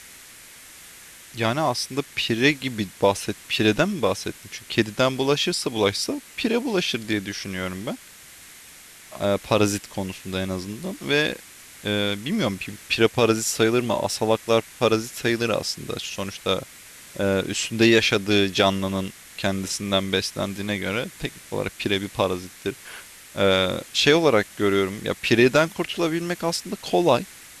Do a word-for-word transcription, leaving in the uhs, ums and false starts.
Yani aslında pire gibi bahset. Pireden mi bahsettin? Çünkü kediden bulaşırsa bulaşsa pire bulaşır diye düşünüyorum ben. Ee, parazit konusunda en azından. Ve e, bilmiyorum pi- pire parazit sayılır mı? Asalaklar parazit sayılır aslında. Sonuçta e, üstünde yaşadığı canlının kendisinden beslendiğine göre teknik olarak pire bir parazittir. Ee, şey olarak görüyorum ya, pireden kurtulabilmek aslında kolay.